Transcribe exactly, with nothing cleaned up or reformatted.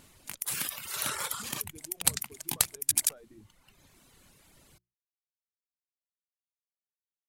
Friday.